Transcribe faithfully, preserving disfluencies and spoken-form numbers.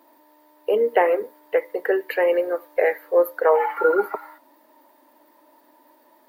In time, technical training of Air Force ground crews